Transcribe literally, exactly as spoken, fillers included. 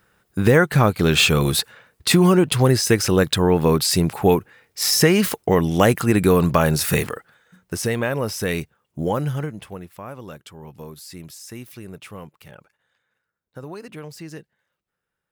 Their calculus shows two hundred twenty-six electoral votes seem, quote, safe or likely to go in Biden's favor. The same analysts say one hundred twenty-five electoral votes seem safely in the Trump camp. Now, the way the Journal sees it,